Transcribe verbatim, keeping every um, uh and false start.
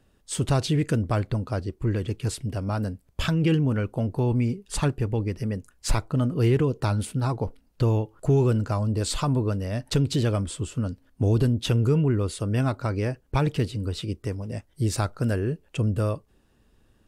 수사지휘권 발동까지 불러일으켰습니다만은 판결문을 꼼꼼히 살펴보게 되면 사건은 의외로 단순하고 또 구억 원 가운데 삼억 원의 정치자금 수수는 모든 증거물로서 명확하게 밝혀진 것이기 때문에 이 사건을 좀 더